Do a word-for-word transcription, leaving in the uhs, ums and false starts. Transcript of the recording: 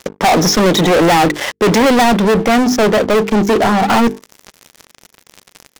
part of the sunnah to do it loud, but do it loud with them so that they can see, oh, I